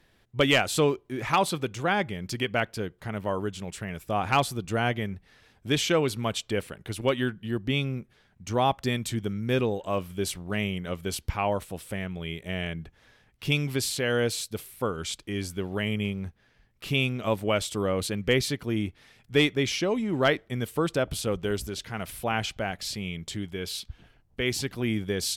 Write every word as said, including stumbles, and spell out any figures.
But yeah, so House of the Dragon, to get back to kind of our original train of thought, House of the Dragon, this show is much different because what you're you're being dropped into the middle of this reign of this powerful family, and King Viserys the First is the reigning king of Westeros, and basically they they show you right in the first episode, there's this kind of flashback scene to this basically this